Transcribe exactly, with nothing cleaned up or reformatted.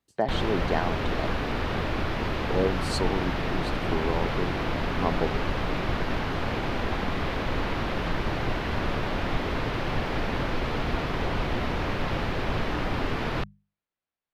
especially down today. And sorry, Christopher Robin, mumbled.